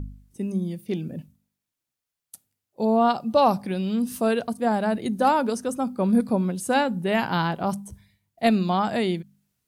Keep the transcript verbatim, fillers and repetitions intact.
til nye filmer. Og bakgrunnen for at vi er her i dag og skal snakke om hukommelse, det er at Emma Øyvind